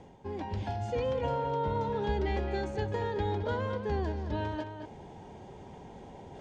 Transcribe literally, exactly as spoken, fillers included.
Si l'on renaît un certain nombre de fois.